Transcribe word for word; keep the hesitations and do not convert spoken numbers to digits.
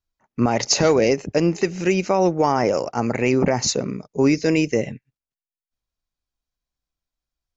Mae'r tywydd yn ddifrifol wael am ryw reswm wyddwn i ddim.